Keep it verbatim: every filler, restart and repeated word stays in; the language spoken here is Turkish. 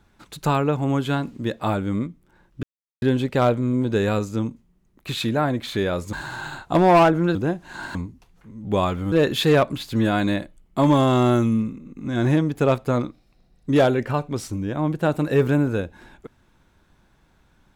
Tutarlı, homojen bir albüm. Bir önceki albümümü de yazdığım kişiyle aynı kişiye yazdım. Ama o albümde de bu albümde şey yapmıştım yani, aman yani hem bir taraftan bir yerleri kalkmasın diye ama bir taraftan evrene de